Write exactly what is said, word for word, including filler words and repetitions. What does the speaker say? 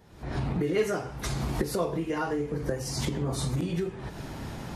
Beleza? Pessoal, obrigado aí por estar assistindo o nosso vídeo.